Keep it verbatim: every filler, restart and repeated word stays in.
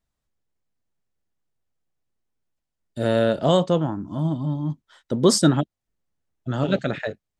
اه, آه طبعا اه اه آه. طب بص، انا ه- انا هقول لك على حاجه.